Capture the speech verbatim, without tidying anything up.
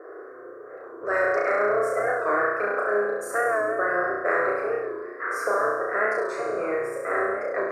Land animals in the park include southern brown bandicoot, swamp and chinook, and